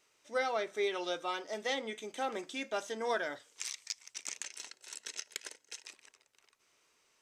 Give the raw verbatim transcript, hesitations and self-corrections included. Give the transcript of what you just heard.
railway for you to live on, and then you can come and keep us in order.